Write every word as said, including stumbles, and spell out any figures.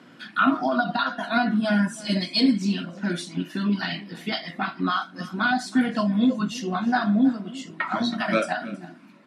I'm all about the ambiance and the energy of a person. You feel me? Like if if I, my if my spirit don't move with you, I'm not moving with you. I don't gotta tell you.